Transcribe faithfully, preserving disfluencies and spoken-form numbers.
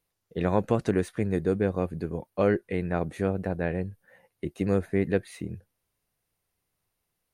Il remporte le sprint de Doberoff devant Ole Einar Bjørndalen et Timofey Lobšin.